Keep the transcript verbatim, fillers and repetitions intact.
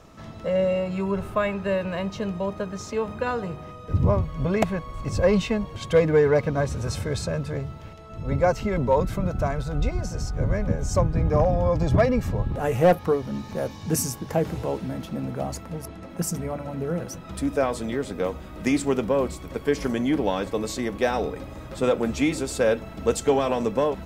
Uh, you will find an ancient boat at the Sea of Galilee. Well, believe it, it's ancient, straight away recognized it as first century. We got here a boat from the times of Jesus. I mean, it's something the whole world is waiting for. I have proven that this is the type of boat mentioned in the Gospels. This is the only one there is. two thousand years ago, these were the boats that the fishermen utilized on the Sea of Galilee. So that when Jesus said, let's go out on the boat,